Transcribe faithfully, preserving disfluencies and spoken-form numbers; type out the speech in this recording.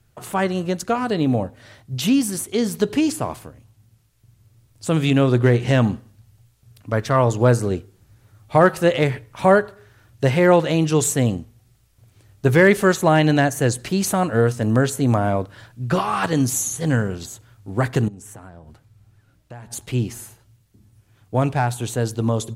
fighting against God anymore. Jesus is the peace offering. Some of you know the great hymn by Charles Wesley. Hark the, hark the herald angels sing. The very first line in that says, peace on earth and mercy mild, God and sinners reconciled. That's peace. One pastor says the most